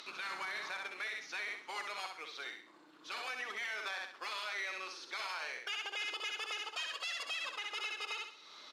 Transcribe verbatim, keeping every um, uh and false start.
Airways have been made safe for democracy. So when you hear that cry in the sky,